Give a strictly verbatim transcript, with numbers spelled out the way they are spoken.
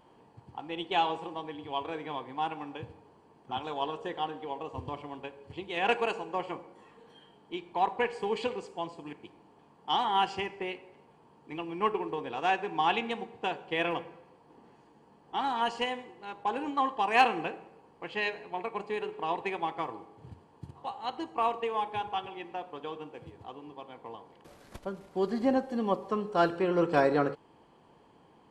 അന്ന് എനിക്ക് ആ അവസരം തന്നിൽ എനിക്ക് വളരെയധികം അഭിമാനമുണ്ട്. താങ്കളെ വളർച്ചയെ കാണാൻ എനിക്ക് വളരെ സന്തോഷമുണ്ട്. പക്ഷെ എനിക്ക് ഏറെക്കുറെ സന്തോഷം ഈ കോർപ്പറേറ്റ് സോഷ്യൽ റെസ്പോൺസിബിലിറ്റി ആ ആശയത്തെ നിങ്ങൾ മുന്നോട്ട് കൊണ്ടുവന്നില്ല. അതായത് മാലിന്യമുക്ത കേരളം, ആ ആശയം പലരും നമ്മൾ പറയാറുണ്ട്, പക്ഷേ വളരെ കുറച്ച് പേര് അത് പ്രാവർത്തികമാക്കാറുള്ളൂ. അപ്പോൾ അത് പ്രാവർത്തികമാക്കാൻ താങ്കൾ എന്താ പ്രചോദനം തരുന്നത്? അതൊന്ന് പറഞ്ഞാൽ കൊള്ളാം. പൊതുജനത്തിന് മൊത്തം താല്പര്യമുള്ള ഒരു കാര്യമാണ്